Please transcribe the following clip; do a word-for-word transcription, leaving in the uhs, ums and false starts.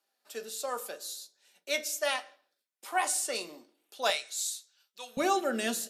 to the surface. It's that pressing place. The wilderness